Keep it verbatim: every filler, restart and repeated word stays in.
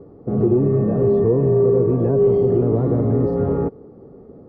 Bruna sombra dilata por la vaga mesa.